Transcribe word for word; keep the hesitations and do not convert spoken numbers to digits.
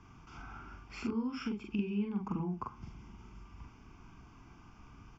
слушать ирину круг